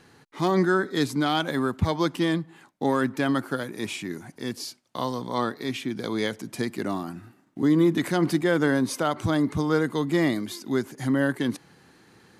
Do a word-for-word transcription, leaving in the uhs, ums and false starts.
Hunger is not a Republican or a Democrat issue. It's all of our issue that we have to take it on. We need to come together and stop playing political games with Americans.